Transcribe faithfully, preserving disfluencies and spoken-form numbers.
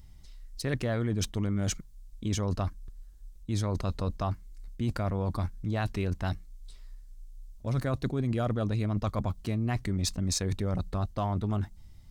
Selkeä ylitys tuli myös isolta, isolta tota, pikaruokajätiltä. Osake otti kuitenkin arviolta hieman takapakkien näkymistä, missä yhtiö odottaa taantuman